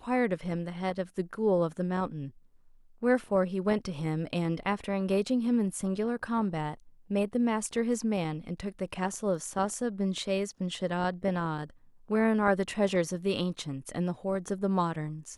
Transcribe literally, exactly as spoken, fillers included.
required of him the head of the ghoul of the mountain. Wherefore he went to him and, after engaging him in singular combat, made the master his man, and took the castle of Sasa bin Shays bin Shaddad bin Ad, wherein are the treasures of the ancients and the hoards of the moderns.